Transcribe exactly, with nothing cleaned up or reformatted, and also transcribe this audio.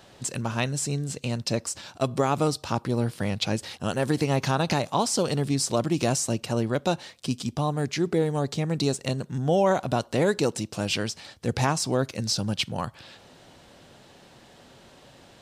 and behind-the-scenes antics of Bravo's popular franchise. And on Everything Iconic, I also interview celebrity guests like Kelly Ripa, Keke Palmer, Drew Barrymore, Cameron Diaz, and more about their guilty pleasures, their past work, and so much more.